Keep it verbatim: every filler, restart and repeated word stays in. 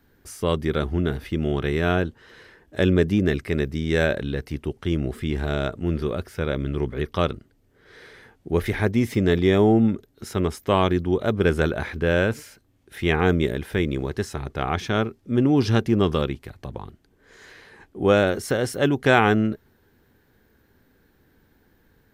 الصادرة هنا في مونريال، المدينة الكندية التي تقيم فيها منذ أكثر من ربع قرن. وفي حديثنا اليوم سنستعرض أبرز الأحداث في عام ألفين وتسعة عشر من وجهة نظرك طبعا، وسأسألك عن